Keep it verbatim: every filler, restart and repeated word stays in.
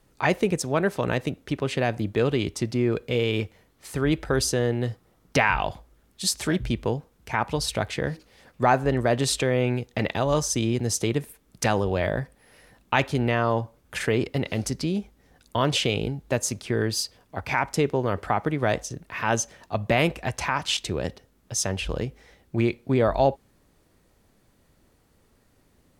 I think it's wonderful. And I think people should have the ability to do a three-person DAO, just three people, capital structure, rather than registering an L L C in the state of Delaware. I can now create an entity on chain that secures our cap table and our property rights. It has a bank attached to it, essentially. We we are all